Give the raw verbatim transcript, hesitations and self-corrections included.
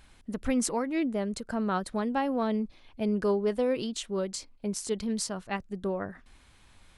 The prince ordered them to come out one by one and go whither each would, and stood himself at the door.